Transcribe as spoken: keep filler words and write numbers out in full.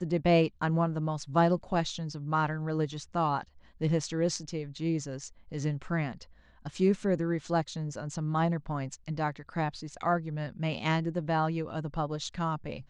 the debate on one of the most vital questions of modern religious thought, the historicity of Jesus, is in print. A few further reflections on some minor points in Doctor Crapsey's argument may add to the value of the published copy.